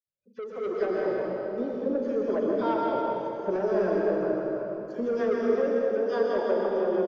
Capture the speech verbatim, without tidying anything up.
สสนุกจังเลยนี่นี่มันคือสวัสดิภาพของพนักงานหรือเปล่าครับคือยังไงคือให้พนักงานออกไปทำงาน